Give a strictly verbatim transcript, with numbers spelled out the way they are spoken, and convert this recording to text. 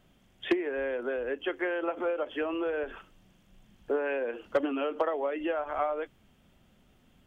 Sí, de, de hecho que la Federación de, de Camioneros del Paraguay ya ha de,